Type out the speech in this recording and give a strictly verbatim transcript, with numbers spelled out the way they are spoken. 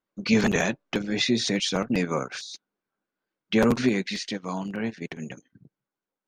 Given that the basis sets are neighbours, there would be exist a boundary between them.